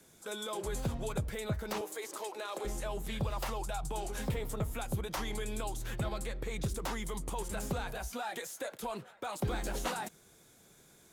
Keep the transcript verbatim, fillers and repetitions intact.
The lowest, wore the pain like a North Face coat. Now it's L V when I float that boat. Came from the flats with a dream in notes. Now I get paid just to breathe and post. That's life, that's life. Get stepped on, bounce back, that's life.